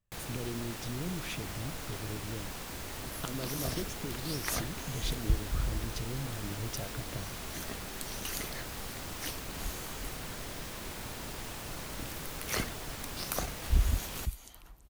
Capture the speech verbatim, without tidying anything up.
garemenkire omushega oburabyo. Amazima g'ekitebyo eki gashemereire kuhandikirwa omu mwanya w'ekyakatano.